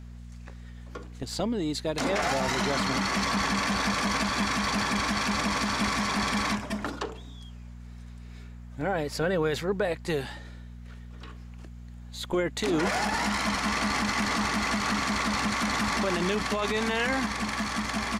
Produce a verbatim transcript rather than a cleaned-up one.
Because some of these got a head valve adjustment. Alright, so anyways, we're back to square two. Putting a new plug in there.